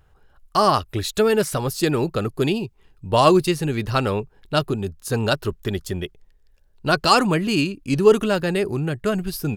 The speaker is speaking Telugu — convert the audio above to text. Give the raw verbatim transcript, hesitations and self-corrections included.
ఆ క్లిష్టమైన సమస్యను కనుక్కుని, బాగుచేసిన విధానం నాకు నిజంగా తృప్తినిచ్చింది. నా కారు మళ్ళీ ఇదివరకులాగానే ఉన్నట్టు అనిపిస్తుంది.